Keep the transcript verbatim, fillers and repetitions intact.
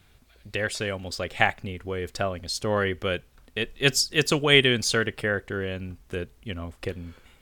dare say almost like hackneyed way of telling a story, but it, it's it's a way to insert a character in that, you know, can